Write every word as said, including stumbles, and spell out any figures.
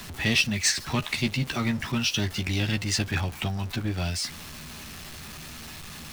europäischen Exportkreditagenturen stellt die Leere dieser Behauptung unter Beweis.